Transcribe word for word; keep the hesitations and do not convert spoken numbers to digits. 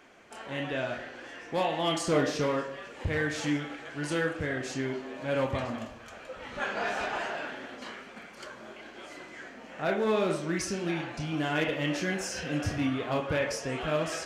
And, uh, well, long story short, parachute, reserve parachute, met Obama. I was recently denied entrance into the Outback Steakhouse.